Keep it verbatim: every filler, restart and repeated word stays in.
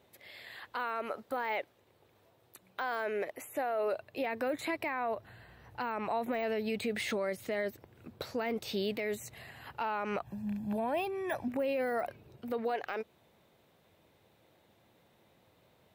Um, but, um, so, yeah, go check out, um, all of my other YouTube shorts. There's plenty. There's, um, one where the one I'm